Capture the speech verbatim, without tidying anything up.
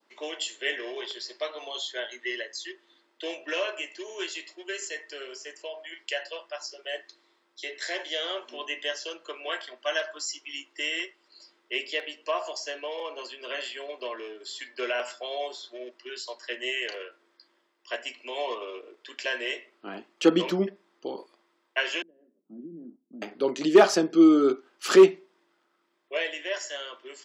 coach vélo, et je ne sais pas comment je suis arrivé là-dessus. Ton blog et tout, et j'ai trouvé cette, cette formule quatre heures par semaine qui est très bien pour des personnes comme moi qui n'ont pas la possibilité et qui n'habitent pas forcément dans une région dans le sud de la France où on peut s'entraîner euh, pratiquement euh, toute l'année. Ouais. Tu habites Donc, où pour... À Genève. Donc l'hiver c'est un peu frais. Ouais, l'hiver c'est un peu